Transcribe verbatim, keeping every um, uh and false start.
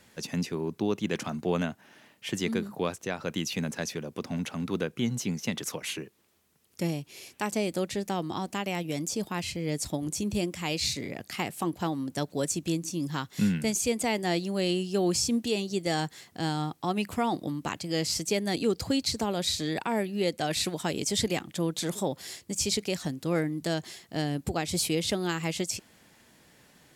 全球多地的传播呢，世界各个国家和地区呢、嗯、采取了不同程度的边境限制措施。对，大家也都知道，我们澳大利亚原计划是从今天开始开放宽我们的国际边境哈，嗯，但现在呢，因为有新变异的呃 Omicron， 我们把这个时间呢又推迟到了十二月的十五号，也就是两周之后。那其实给很多人的呃，不管是学生啊，还是